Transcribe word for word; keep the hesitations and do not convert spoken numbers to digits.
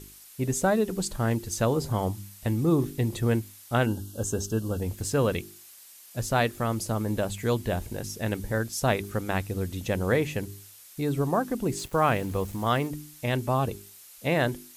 he decided it was time to sell his home and move into an unassisted living facility. Aside from some industrial deafness and impaired sight from macular degeneration, he is remarkably spry in both mind and body, and,